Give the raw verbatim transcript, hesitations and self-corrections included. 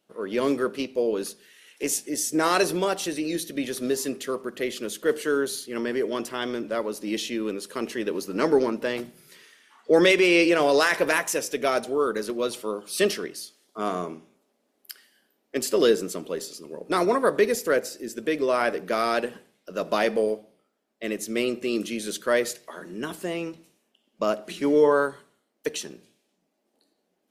or younger people is, it's, it's not as much as it used to be just misinterpretation of scriptures. You know, maybe at one time that was the issue in this country, that was the number one thing. Or maybe, you know, a lack of access to God's word, as it was for centuries. Um, and still is in some places in the world. Now, one of our biggest threats is the big lie that God, the Bible, and its main theme, Jesus Christ, are nothing but pure fiction.